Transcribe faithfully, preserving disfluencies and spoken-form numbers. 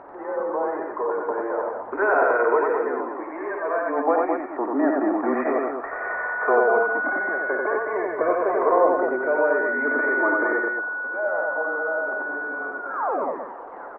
Да, Валерий, я на радио Борис, тут местный включил, что теперь просто громко Николай Ефремович.